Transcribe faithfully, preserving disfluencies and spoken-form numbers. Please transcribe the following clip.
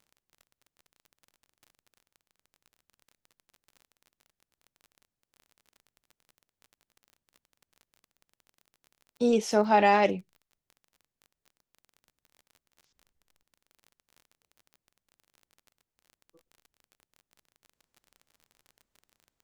Isso, é o Harari.